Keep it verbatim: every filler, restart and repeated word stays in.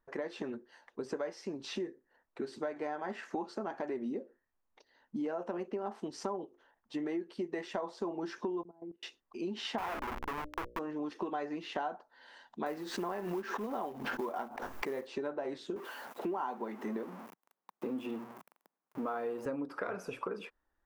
creatina, você vai sentir que você vai ganhar mais força na academia e ela também tem uma função de meio que deixar o seu músculo mais inchado, um músculo mais inchado, mas isso não é músculo não, tipo, a creatina dá isso com água, entendeu? Entendi. Mas é muito caro essas coisas?